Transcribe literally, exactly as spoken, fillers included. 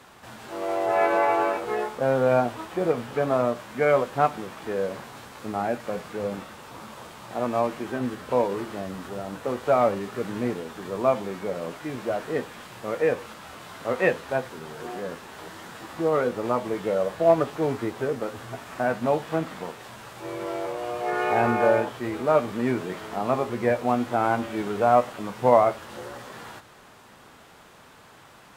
There uh, should have been a girl accomplice here tonight, but uh, I don't know, she's indisposed, and uh, I'm so sorry you couldn't meet her. She's a lovely girl. She's got it, or it, or it, that's what it is, yes. She sure is a lovely girl, a former school teacher, but had no principles. And uh, she loves music. I'll never forget one time she was out in the park